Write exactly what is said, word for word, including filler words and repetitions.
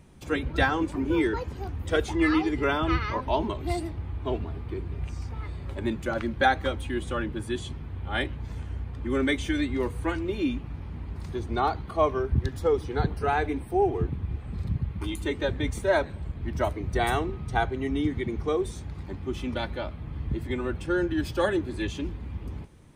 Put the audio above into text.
Straight down from here, touching your knee to the ground, or almost. Oh my goodness. And then driving back up to your starting position, all right? You wanna make sure that your front knee does not cover your toes. You're not dragging forward. When you take that big step, you're dropping down, tapping your knee, you're getting close, and pushing back up. If you're gonna return to your starting position,